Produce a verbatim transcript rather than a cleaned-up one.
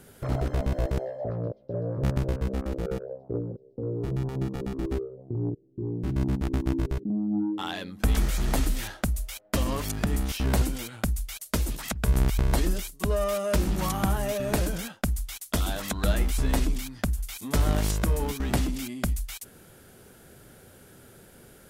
I'm painting a picture with blood and wire. I'm writing my story.